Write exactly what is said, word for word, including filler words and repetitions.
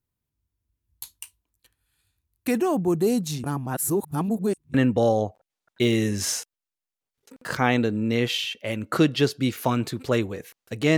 Kedu obodo eji na Mazo na Mugwe? Cannonball is kind of niche and could just be fun to play with. Again,